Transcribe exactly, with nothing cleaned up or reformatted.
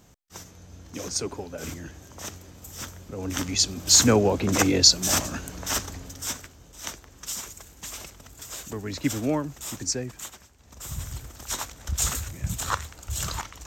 Yo, it's so cold out here. But I want to give you some snow walking A S M R. Everybody's keeping warm, keeping safe.